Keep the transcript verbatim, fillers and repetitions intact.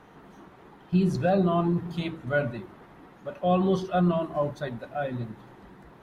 He is well known in Cape Verde, but almost unknown outside the island.